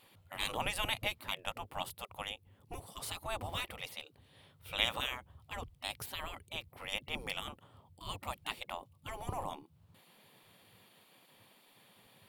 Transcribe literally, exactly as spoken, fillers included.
ৰান্ধনীজনে এই খাদ্যটো প্ৰস্তুত কৰি মোক সঁচাকৈয়ে ভবাই তুলিছিল। ফ্লেভাৰ আৰু টেক্সাৰৰ এই ক্ৰিয়েটিভ মিলন অপ্ৰত্যাশিত আৰু মনোৰম।